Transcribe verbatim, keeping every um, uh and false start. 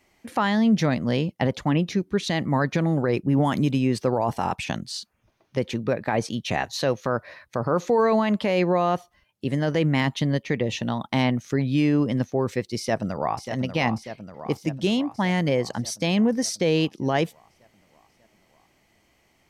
Filing jointly at a twenty-two percent marginal rate, we want you to use the Roth options that you guys each have. So for, for her four oh one k Roth, even though they match in the traditional, and for you in the four fifty-seven, the Roth. And again, if the game plan is I'm staying with the state, life